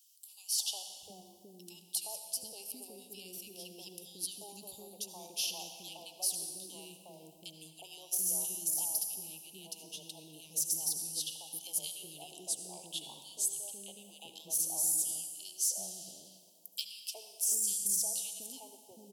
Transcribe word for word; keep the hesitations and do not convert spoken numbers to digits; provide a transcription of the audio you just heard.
Question. Detective Barovia thinking he pulls over a tire shop lightning sort of play, and nobody else seems to be paying any attention when he asks this question. Is anybody else watching this? Like, anybody else see this? And you can sense kind of the